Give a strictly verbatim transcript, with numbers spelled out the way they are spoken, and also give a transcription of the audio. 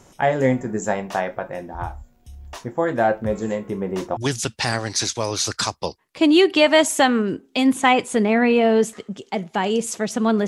I learned to design type at ENDHA. Before that, medyo na-intimidate ako. With the parents as well as the couple. Can you give us some insight, scenarios, advice for someone listening